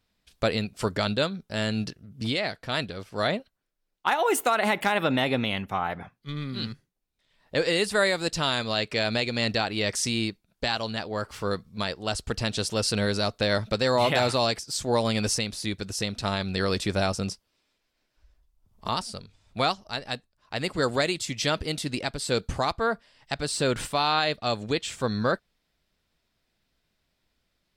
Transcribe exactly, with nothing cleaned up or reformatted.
but in for Gundam, and yeah, kind of, right? I always thought it had kind of a Mega Man vibe. Mm. It, it is very of the time, like uh, Mega Man dot E X E Battle Network for my less pretentious listeners out there. But they were all yeah. that was all like swirling in the same soup at the same time in the early two thousands. Awesome. Well, I, I I think we're ready to jump into the episode proper, episode five of Witch from Merc.